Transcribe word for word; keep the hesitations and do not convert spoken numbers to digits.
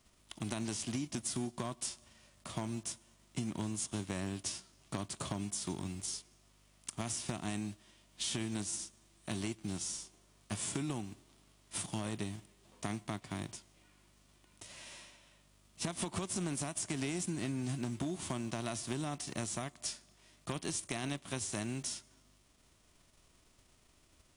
Und dann das Lied dazu, Gott kommt in unsere Welt, Gott kommt zu uns. Was für ein schönes Erlebnis, Erfüllung, Freude, Dankbarkeit. Ich habe vor kurzem einen Satz gelesen in einem Buch von Dallas Willard. Er sagt, Gott ist gerne präsent,